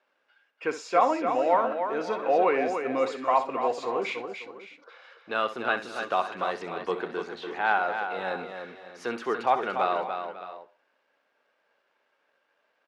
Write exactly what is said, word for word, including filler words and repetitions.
Because selling, selling more, more isn't always, always the most, the most profitable, profitable solution. solution. No, sometimes it's just optimizing the book of business you have. And since we're talking about